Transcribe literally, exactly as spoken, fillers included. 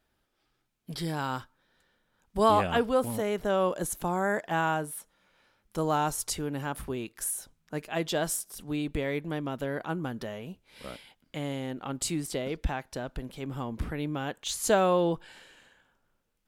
Yeah. Well, yeah. I will well, say, though, as far as the last two and a half weeks, like I just, we buried my mother on Monday. Right. And on Tuesday, packed up and came home pretty much. So